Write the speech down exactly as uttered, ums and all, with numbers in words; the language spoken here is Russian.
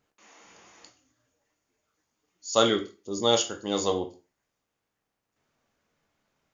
салют ты знаешь как меня зовут